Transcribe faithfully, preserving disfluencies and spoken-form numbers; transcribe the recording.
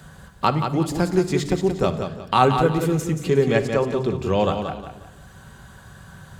আমি কোচ থাকলে চেষ্টা করতাম আল্ট্রা ডিফেন্সিভ খেলে ম্যাচটা অন্তত ড্র রাখা।